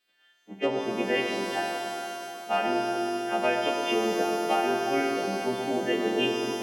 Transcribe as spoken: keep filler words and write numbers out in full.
국경수비대 행사, 많은 자발적 지원자, 많은 콜 연구 수호대 등이